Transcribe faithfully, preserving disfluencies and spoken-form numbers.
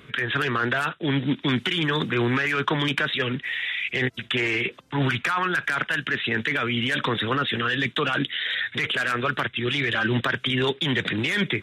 La prensa me manda un, un trino de un medio de comunicación en el que publicaban la carta del presidente Gaviria al Consejo Nacional Electoral declarando al Partido Liberal un partido independiente.